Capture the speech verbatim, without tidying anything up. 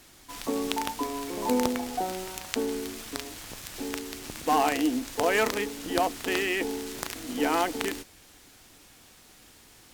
Vain koirit, jos Yankees